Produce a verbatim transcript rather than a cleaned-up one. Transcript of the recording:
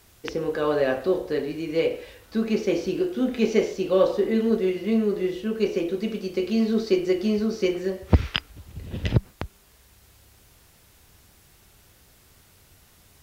Siamo cavo della torta, lui disait, tu che sei si, tu che sei si grosso, un ou deux, un ou deux, tu che sei tutti petite, quinze ou seize, quinze ou seize.